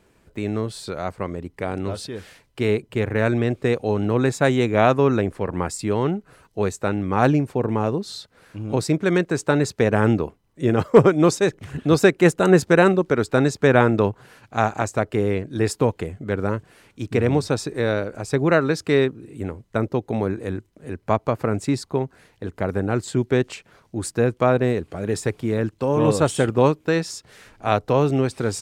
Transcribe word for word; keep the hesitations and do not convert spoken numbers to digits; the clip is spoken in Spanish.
latinos, afroamericanos, que, que realmente o no les ha llegado la información o están mal informados uh-huh. o simplemente están esperando. You know, no sé, no sé qué están esperando, pero están esperando uh, hasta que les toque, ¿verdad? Y queremos uh-huh. as, uh, asegurarles que, you know, tanto como el, el, el Papa Francisco, el Cardenal Cupich, usted, Padre, el Padre Ezequiel, todos, todos. los sacerdotes, uh, todas nuestras